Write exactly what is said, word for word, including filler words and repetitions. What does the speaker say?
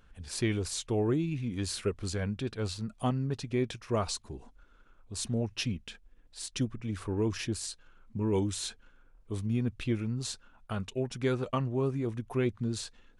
In the sailor's story, he is represented as an unmitigated rascal, a small cheat, stupidly ferocious, morose, of mean appearance, and altogether unworthy of the greatness